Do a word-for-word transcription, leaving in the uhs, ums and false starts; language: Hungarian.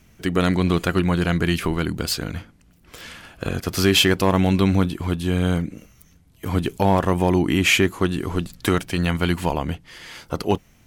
Nem gondolták, hogy magyar ember így fog velük beszélni. Tehát az éhséget arra mondom, hogy, hogy, hogy arra való éhség, hogy, hogy történjen velük valami. Tehát ott